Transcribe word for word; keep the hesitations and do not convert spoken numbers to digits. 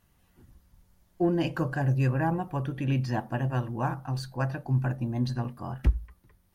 Un ecocardiograma pot utilitzar per avaluar els quatre compartiments del cor.